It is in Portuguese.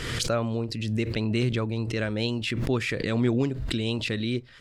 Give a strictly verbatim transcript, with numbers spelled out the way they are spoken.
gostava muito de depender de alguém inteiramente. Poxa, é o meu único cliente ali.